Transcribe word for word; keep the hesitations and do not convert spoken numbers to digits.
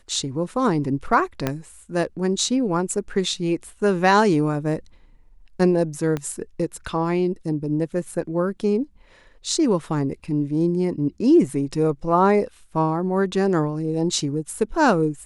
She will find in practice that when she once appreciates the value of it and observes its kind and beneficent working, she will find it convenient and easy to apply it far more generally than she would suppose.